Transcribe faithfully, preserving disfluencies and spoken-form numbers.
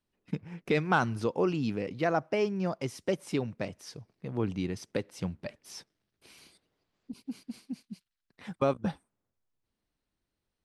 Che manzo, olive, jalapeno e spezie un pezzo. Che vuol dire spezie un pezzo? Vabbè.